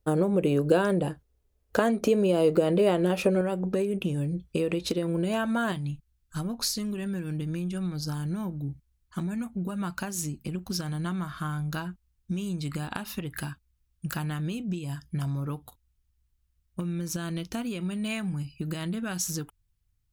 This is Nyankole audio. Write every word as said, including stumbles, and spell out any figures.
n'omuri Uganda kandi tiimu ya Uganda eya National Rugby Union eyorekire ngu n'ey'amaani ahabw'okusingura emirundi mingi omu muzaano ogu hamwe n'okugwa amakazi erikuzaana n'amahanga mingi ga Africa nka Namibia na Morocco. Omu mizaano etari emwe n'emwe Uganda ebaasize